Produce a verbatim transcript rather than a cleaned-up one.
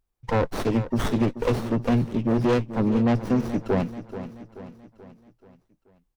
zerikusirik ez zuten irudiak konbinatzen zituen.